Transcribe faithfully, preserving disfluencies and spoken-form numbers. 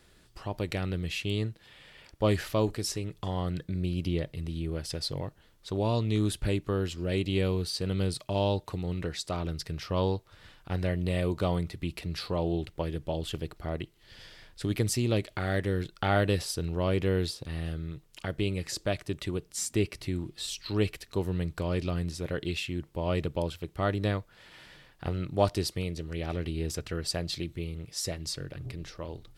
propaganda machine by focusing on media in the U S S R. So all newspapers, radios, cinemas all come under Stalin's control, and they're now going to be controlled by the Bolshevik Party. So we can see like artists, artists and writers um, are being expected to stick to strict government guidelines that are issued by the Bolshevik Party now. And what this means in reality is that they're essentially being censored and controlled.